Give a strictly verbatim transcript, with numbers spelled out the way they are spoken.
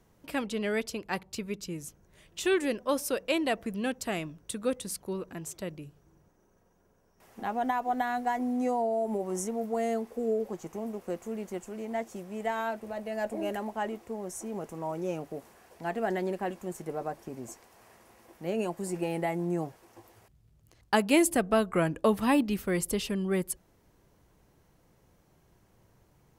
income-generating activities. Children also end up with no time to go to school and study. Nabonaabonanga nnyo mu buzibu bw'enku ku kitundu kwe tuli tetulina kibira tubadde nga tugenda mu kalitunsi mwe tunoonye enku ng'ate bannannyini kalitunsi tebabakkiriza naye ng'enku zigenda nnyo. Against a background of high deforestation rates